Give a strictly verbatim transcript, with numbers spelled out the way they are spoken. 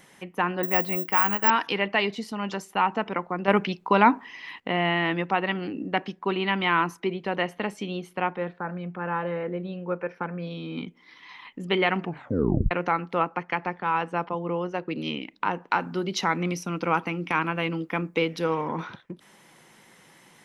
Organizzando il viaggio in Canada. In realtà io ci sono già stata, però quando ero piccola, eh, mio padre mm, da piccolina mi ha spedito a destra e a sinistra per farmi imparare le lingue, per farmi svegliare un po'. Ero tanto attaccata a casa, paurosa, quindi a, a dodici anni mi sono trovata in Canada in un campeggio